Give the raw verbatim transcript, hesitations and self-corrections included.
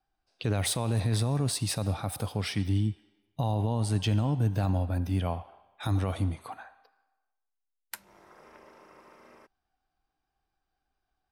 که در سال هزار و سیصد و هفت خورشیدی آواز جناب دماوندی را همراهی می کند.